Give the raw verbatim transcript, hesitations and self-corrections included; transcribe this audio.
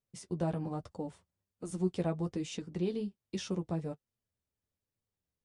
удары молотков, звуки работающих дрелей и шуруповерт.